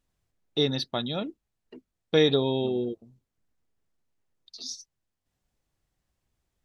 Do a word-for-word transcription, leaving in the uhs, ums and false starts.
en español, pero